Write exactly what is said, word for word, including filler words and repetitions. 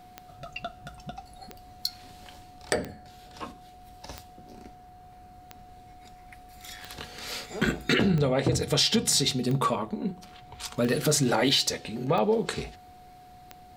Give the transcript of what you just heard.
Da war ich jetzt etwas stützig mit dem Korken, weil der etwas leichter ging, war aber okay.